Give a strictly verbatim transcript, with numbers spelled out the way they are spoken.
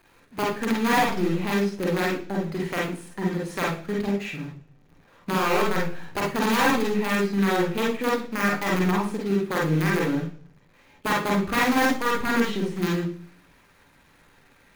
but criminality has the right of defense and of self-protection. Moreover, but criminality has no hatred nor animosity for the murderer, yet when crime or punishes him,